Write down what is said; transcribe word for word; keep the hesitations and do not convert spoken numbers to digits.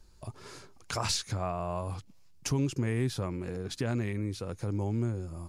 og græskar og tunge smage som øh, stjerneanis og kardemomme og